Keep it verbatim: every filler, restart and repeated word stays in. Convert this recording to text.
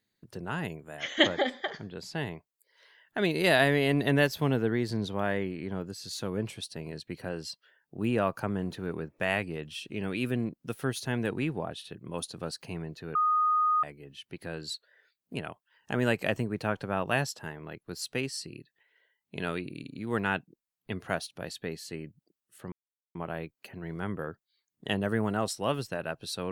denying that, but I'm just saying. I mean, yeah, I mean, and, and that's one of the reasons why, you know, this is so interesting is because we all come into it with baggage. You know, even the first time that we watched it, most of us came into it with baggage because, you know, I mean, like I think we talked about last time, like with Space Seed, you know, you were not impressed by Space Seed from what I can remember. And everyone else loves that episode.